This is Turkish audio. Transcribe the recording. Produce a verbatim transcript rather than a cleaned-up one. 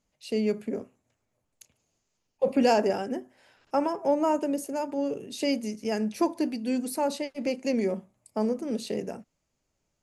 şey yapıyor. Popüler yani. Ama onlar da mesela bu şey değil, yani çok da bir duygusal şey beklemiyor. Anladın mı şeyden?